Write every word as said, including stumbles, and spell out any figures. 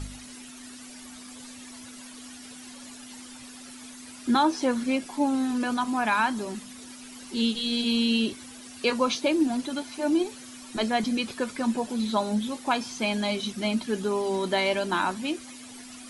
Nossa, eu vi com meu namorado e eu gostei muito do filme, mas eu admito que eu fiquei um pouco zonzo com as cenas dentro do, da aeronave.